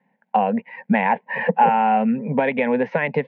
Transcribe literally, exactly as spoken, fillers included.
ugh, math. Um, but again, with a scientific